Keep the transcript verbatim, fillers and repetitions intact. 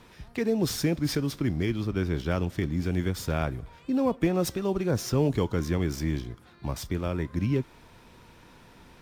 Queremos sempre ser os primeiros a desejar um feliz aniversário, e não apenas pela obrigação que a ocasião exige, mas pela alegria